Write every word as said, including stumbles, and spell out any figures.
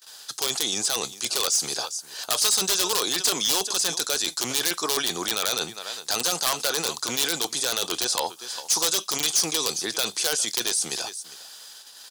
포인트 인상은 비켜갔습니다. 앞서 선제적으로 일 점 이오 퍼센트까지 금리를 끌어올린 우리나라는 당장 다음 달에는 금리를 높이지 않아도 돼서 추가적 금리 충격은 일단 피할 수 있게 됐습니다.